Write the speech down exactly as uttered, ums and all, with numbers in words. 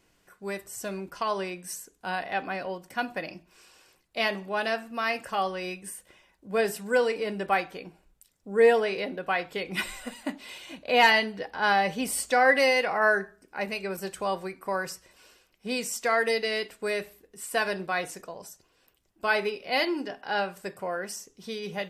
with some colleagues uh, at my old company. And one of my colleagues was really into biking, really into biking. And uh, he started our, I think it was a twelve week course. He started it with seven bicycles. By the end of the course, he had